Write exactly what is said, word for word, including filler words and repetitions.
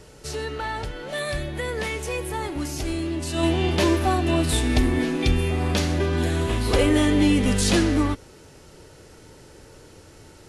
是慢慢的累积在我心中，无法抹去，为了你的承诺。